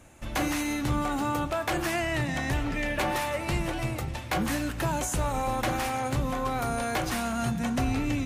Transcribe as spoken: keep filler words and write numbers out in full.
मोहब्बत ने अंगड़ाई ली, दिल का सौदा हुआ चांदनी।